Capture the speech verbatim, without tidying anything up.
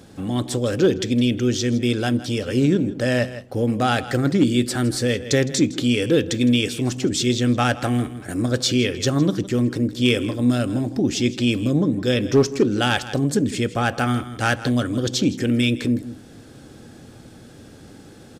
Monzo Rudgini Dujimbi Lamki Ryunte, Comba Gandhi Tamse, Tedriki Rudgini Sonshub Shijin Batang, Marchi, Jan Junkanki, Mama Mampushiki, Mamunga, Joshula, Tanzan Shepatang, Tatung Marchi Kunminkin.